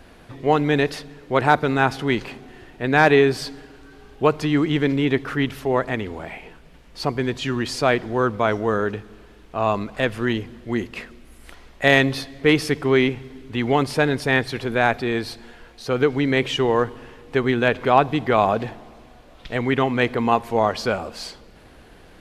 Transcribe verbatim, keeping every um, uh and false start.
one minute what happened last week, and that is, what do you even need a creed for anyway? Something that you recite word by word um, every week. And basically, the one-sentence answer to that is, so that we make sure that we let God be God and we don't make him up for ourselves.